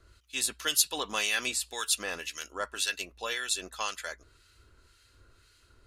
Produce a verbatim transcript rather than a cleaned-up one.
He is a principal at Miami Sports Management, representing players in contract.